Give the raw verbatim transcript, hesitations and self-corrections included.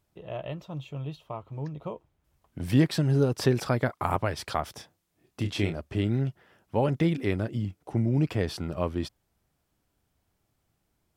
Jeg er Anton, journalist fra kommunen punktum d k. Virksomheder tiltrækker arbejdskraft. De tjener penge, hvor en del ender i kommunekassen, og hvis